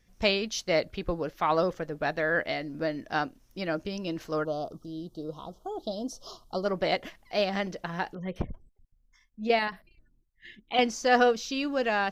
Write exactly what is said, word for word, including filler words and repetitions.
page that people would follow for the weather. And when, um, you know, being in Florida, we do have hurricanes a little bit. And uh, like, yeah. And so she would uh,